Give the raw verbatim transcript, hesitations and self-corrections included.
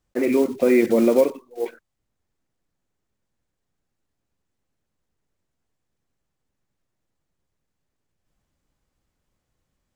تاني لون طيب ولا برضه؟